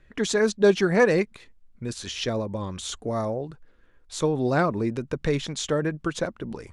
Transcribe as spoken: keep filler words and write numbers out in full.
Doctor says, does your head ache? Missus Schallibaum squalled, so loudly that the patient started perceptibly.